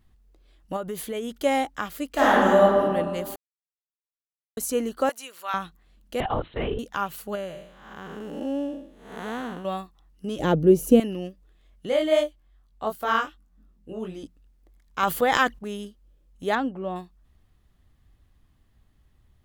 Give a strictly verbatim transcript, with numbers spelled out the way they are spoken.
Mo beflai ke Africa lo lelefu osieli Cote d'Ivoire ke ofei afoué ni ablosienu lele ofa wuli afoué akpi yanglon